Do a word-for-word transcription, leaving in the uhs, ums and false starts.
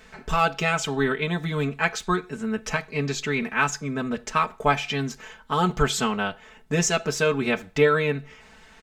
podcast where we are interviewing experts in the tech industry and asking them the top questions on persona. This episode, we have Darian.